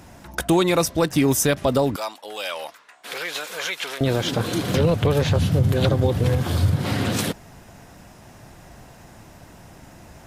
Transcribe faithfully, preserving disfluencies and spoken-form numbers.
Кто не расплатился по долгам Лео? Жить, жить уже не за что. Жена тоже сейчас безработная.